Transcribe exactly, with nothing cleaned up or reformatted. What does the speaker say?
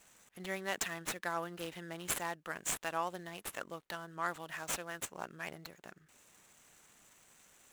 And during that time Sir Gawain gave him many sad brunts, that all the knights that looked on marvelled how Sir Launcelot might endure them.